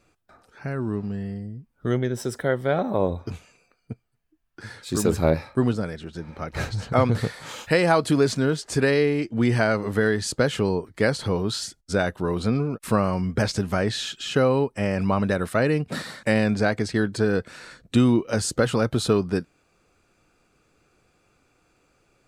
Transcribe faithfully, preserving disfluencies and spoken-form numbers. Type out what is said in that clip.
Hi, Rumi. Rumi, this is Carvel. She Rumi, says hi. Rumi's not interested in podcasts. Um, hey, How To listeners. Today we have a very special guest host, Zach Rosen from Best Advice Show and Mom and Dad Are Fighting. And Zach is here to do a special episode that